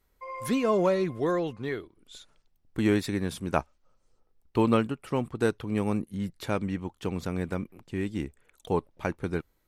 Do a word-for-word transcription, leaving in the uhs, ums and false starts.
브이오에이 World News. 브이오에이 세계 뉴스입니다. 도널드 트럼프 대통령은 이 차 미북 정상회담 계획이 곧 발표될